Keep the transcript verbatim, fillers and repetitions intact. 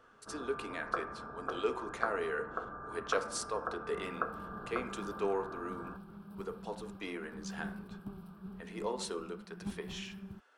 Still looking at it, when the local carrier, who had just stopped at the inn, came to the door of the room with a pot of beer in his hand, and he also looked at the fish.